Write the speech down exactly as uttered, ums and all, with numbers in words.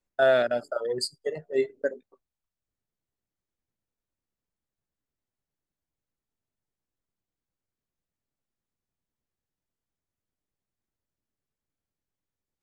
para saber si quieres pedir permiso.